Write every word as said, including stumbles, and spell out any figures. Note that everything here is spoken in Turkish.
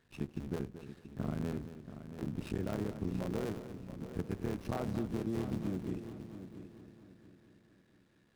şekilde yani, yani bir şeyler yapılmalı. P T T sadece geriye gidiyor değil.